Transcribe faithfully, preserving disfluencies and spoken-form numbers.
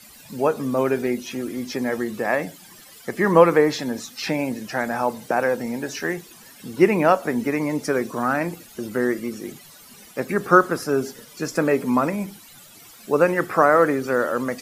what motivates you each and every day. If your motivation is change and trying to help better the industry, getting up and getting into the grind is very easy. If your purpose is just to make money, well, then your priorities are, are mixed.